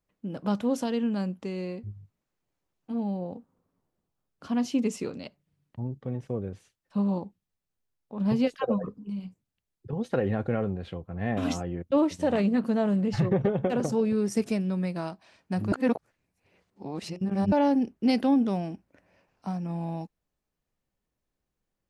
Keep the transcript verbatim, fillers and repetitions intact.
な罵倒されるなんて、もう悲しいですよね。本当にそうです。そう。同どうしたら、じ多分ね、どうしたらいなくなるんでしょうかね、どうし、ああいうどうしたら人が。いなくなるんでしょう。どうしたらそういう世間の目がなうん、くなるかもしれない。だからね、どんどん、あの、